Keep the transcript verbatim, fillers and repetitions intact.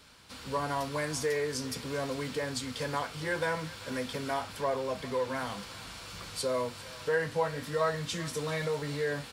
run on Wednesdays and typically on the weekends, you cannot hear them and they cannot throttle up to go around. So very important if you are going to choose to land over here.